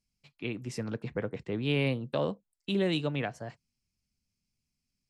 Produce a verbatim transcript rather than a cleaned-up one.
que, diciéndole que espero que esté bien y todo. Y le digo, mira, ¿sabes